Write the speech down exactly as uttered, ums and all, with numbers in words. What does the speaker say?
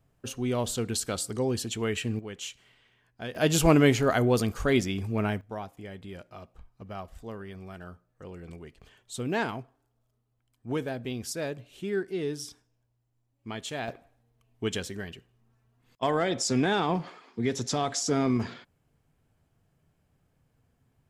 We also discussed the goalie situation, which I, I just wanted to make sure I wasn't crazy when I brought the idea up about Fleury and Lehner earlier in the week. So now, with that being said, here is my chat with Jesse Granger. All right, so now we get to talk some